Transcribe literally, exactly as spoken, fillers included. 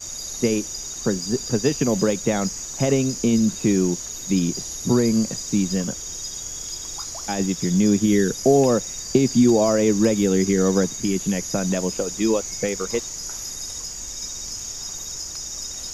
state positional breakdown heading into the spring season. Guys, if you're new here or if you are a regular here over at the P H N X Sun Devil Show, do us a favor, hit